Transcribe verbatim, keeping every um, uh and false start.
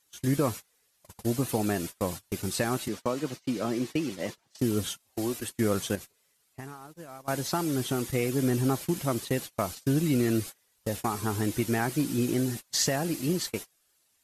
Schlüter, gruppeformand for Det Konservative Folkeparti og en del af partiets hovedbestyrelse. Han har aldrig arbejdet sammen med Søren Pape, men han har fulgt ham tæt fra sidelinjen. Derfra har han bidt mærke i en særlig egenskab.